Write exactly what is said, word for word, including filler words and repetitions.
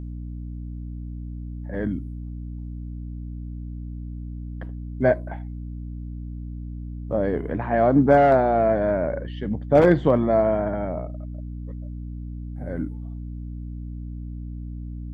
حلو. لا. طيب الحيوان ده ش- مفترس ولا؟ حلو.